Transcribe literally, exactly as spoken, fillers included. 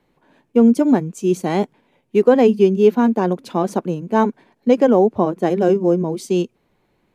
用中文字寫。如果你願意返大陸坐十年監，你嘅老婆仔女會冇事。